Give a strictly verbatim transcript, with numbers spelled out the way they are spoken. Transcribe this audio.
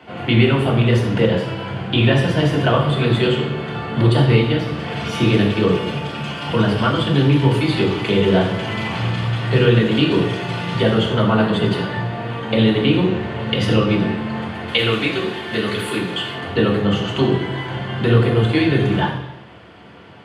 Vivieron familias enteras y gracias a este trabajo silencioso, muchas de ellas siguen aquí hoy, con las manos en el mismo oficio que heredaron. Pero el enemigo ya no es una mala cosecha. El enemigo es el olvido. El olvido de lo que fuimos, de lo que nos sostuvo, de lo que nos dio identidad.